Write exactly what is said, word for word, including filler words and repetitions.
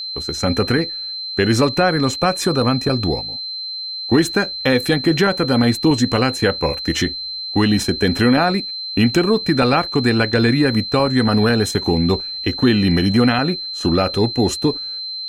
sessantatré per esaltare lo spazio davanti al Duomo. Questa è fiancheggiata da maestosi palazzi a portici, quelli settentrionali interrotti dall'arco della Galleria Vittorio Emanuele secondo e quelli meridionali, sul lato opposto,